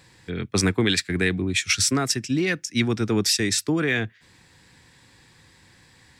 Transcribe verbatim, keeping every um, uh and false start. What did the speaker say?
Познакомились, когда ей было еще шестнадцать лет. И вот эта вот вся история...